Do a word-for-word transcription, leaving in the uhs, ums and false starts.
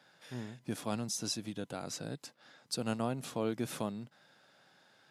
Mhm. Wir freuen uns, dass ihr wieder da seid, zu einer neuen Folge von